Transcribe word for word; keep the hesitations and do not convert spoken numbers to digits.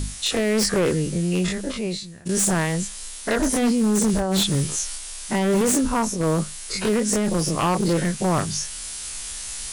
varies greatly in the interpretation of the signs representing these embellishments, and it is impossible to give examples of all the different forms.